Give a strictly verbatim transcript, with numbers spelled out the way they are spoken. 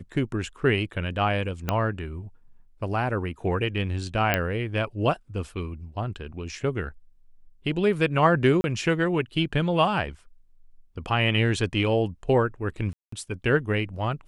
at Cooper's Creek on a diet of Nardoo. The latter recorded in his diary that what the food wanted was sugar. He believed that Nardoo and sugar would keep him alive. The pioneers at the old port were convinced that their great want